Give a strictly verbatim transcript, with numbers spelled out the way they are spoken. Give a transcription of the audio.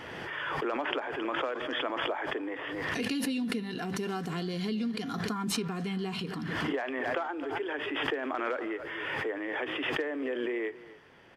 ولمصلحة المصارف مش لمصلحة الناس. كيف يمكن الاعتراض عليه؟ هل يمكن الطعن فيه بعدين لاحقا؟ يعني الطعن بكل هالسيستم أنا رأيي يعني هالسيستم يلي